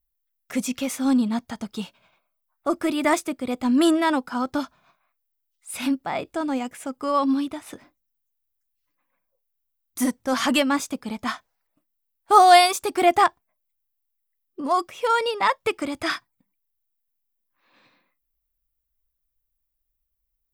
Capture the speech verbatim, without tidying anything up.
くじけそうになった時、送り出してくれたみんなの顔と先輩との約束を思い出す。ずっと励ましてくれた、応援してくれた、目標になってくれた。